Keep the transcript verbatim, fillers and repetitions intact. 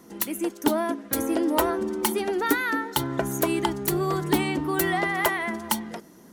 Dessine-toi, dessine-moi, des images. Je suis de toutes les couleurs.